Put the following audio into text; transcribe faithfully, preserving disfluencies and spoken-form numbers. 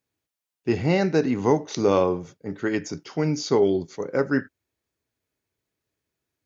The hand that evokes love and creates a twin soul for every